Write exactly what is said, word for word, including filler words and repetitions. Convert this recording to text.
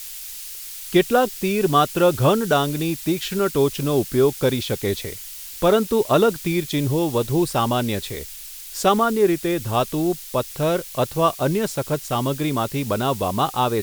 કેટલાક તીર માત્ર ઘન ડાંગની તીક્ષ્ણ ટોચનો ઉપયોગ કરી શકે છે, પરંતુ અલગ તીરચિહ્નો વધુ સામાન્ય છે, સામાન્ય રીતે ધાતુ, પથ્થર અથવા અન્ય સખત સામગ્રીમાંથી બનાવવામાં આવે